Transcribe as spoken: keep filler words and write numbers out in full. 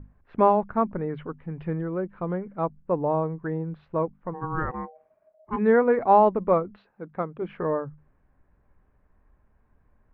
Small companies were continually coming up the long green slope from the river, and nearly all the boats had come to shore.